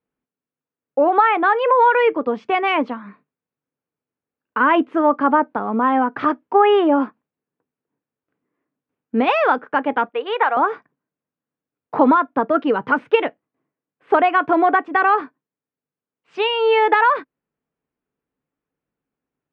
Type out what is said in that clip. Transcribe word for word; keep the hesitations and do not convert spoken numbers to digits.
お前何も悪いことしてねえじゃん。あいつをかばったお前はかっこいいよ。迷惑かけたっていいだろ。困った時は助ける。それが友達だろ。親友だろ。